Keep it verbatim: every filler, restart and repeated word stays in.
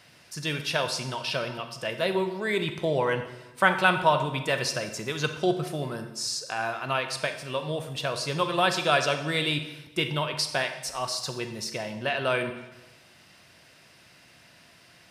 to do with Chelsea not showing up today. They were really poor, and Frank Lampard will be devastated. It was a poor performance, uh, and I expected a lot more from Chelsea. I'm not going to lie to you guys, I really did not expect us to win this game, let alone